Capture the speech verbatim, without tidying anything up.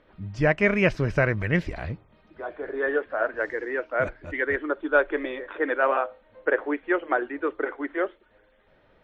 Ya querrías tú estar en Venecia, ¿eh? Ya querría yo estar, ya querría estar. Fíjate que es una ciudad que me generaba prejuicios, malditos prejuicios,